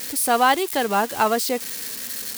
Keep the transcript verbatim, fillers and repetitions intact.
सवारी करबाक आवश्यक